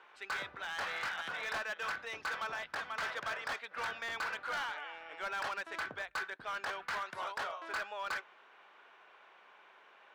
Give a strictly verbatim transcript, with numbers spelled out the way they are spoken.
and get blinded. I see a lot of those things in my life. Make your body make a grown man wanna cry. And girl, I wanna take you back to the condo, pronto, to the morning.